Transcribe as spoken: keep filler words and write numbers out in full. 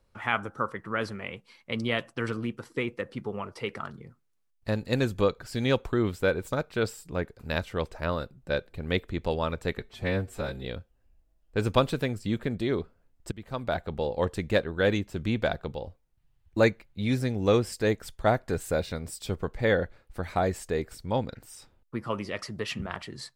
have the perfect resume, and yet there's a leap of faith that people want to take on you. And in his book, Sunil proves that it's not just like natural talent that can make people want to take a chance on you. There's a bunch of things you can do to become backable or to get ready to be backable. Like using low-stakes practice sessions to prepare for high-stakes moments. We call these exhibition matches.